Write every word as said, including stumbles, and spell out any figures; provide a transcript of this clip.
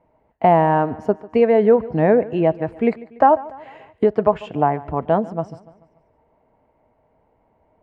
Eh, så att det vi har gjort nu är att vi har flyttat Göteborgs livepodden som alltså